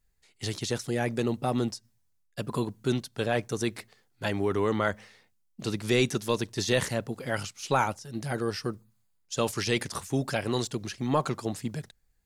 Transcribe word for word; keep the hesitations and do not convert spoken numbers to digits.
is dat je zegt van ja, ik ben op een bepaald moment... heb ik ook een punt bereikt dat ik... mijn woorden hoor, maar dat ik weet dat wat ik te zeggen heb ook ergens beslaat. En daardoor een soort zelfverzekerd gevoel krijg. En dan is het ook misschien makkelijker om feedback te